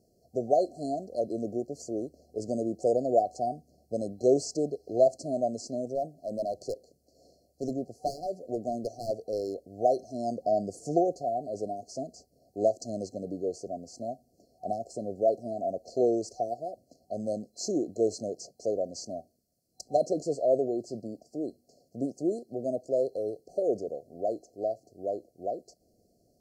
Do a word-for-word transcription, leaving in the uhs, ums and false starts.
The right hand, in the group of three, is going to be played on the rock tom, then a ghosted left hand on the snare drum, and then I'll kick. For the group of five, we're going to have a right hand on the floor tom as an accent. Left hand is going to be ghosted on the snare. An accent of right hand on a closed hi-hat, and then two ghost notes played on the snare. That takes us all the way to beat three. For beat three, we're going to play a paradiddle, right, left, right, right.